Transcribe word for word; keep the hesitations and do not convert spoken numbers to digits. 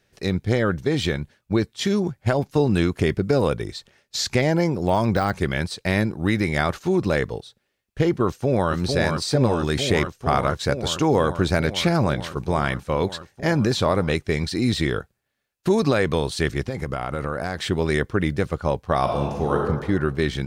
impaired vision with two helpful new capabilities: scanning long documents and reading out food labels. Paper forms and similarly shaped products at the store present a challenge for blind folks, and this ought to make things easier. Food labels, if you think about it, are actually a pretty difficult problem for a computer vision